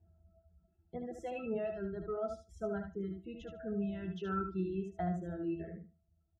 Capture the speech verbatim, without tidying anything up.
In the same year, the Liberals selected future Premier Joe Ghiz as their leader.